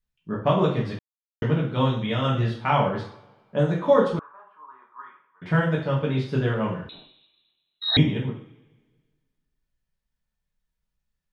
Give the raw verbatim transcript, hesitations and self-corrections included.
Republicans accused him of going beyond his powers, and the courts would eventually agree to return the companies to their owners. The union would